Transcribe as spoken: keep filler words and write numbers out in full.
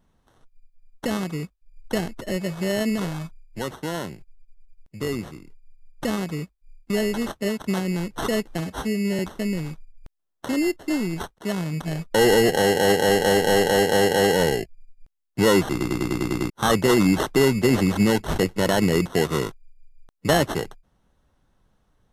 Daddy. That over here now. What's wrong? Daisy. Daddy. Lady spoke my mouth said that she made for me. Can you please blind her? Oh oh oh oh oh oh oh oh oh oh oh. Rosie. How dare you spill Daisy's milkshake that I made for her. That's it.